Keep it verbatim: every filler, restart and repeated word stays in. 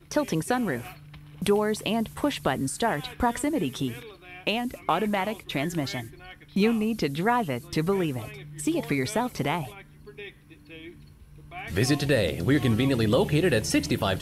tilting sunroof, doors and push-button start proximity key, and automatic transmission. You need to drive it to believe it. See it for yourself today. Visit today. We're conveniently located at sixty-five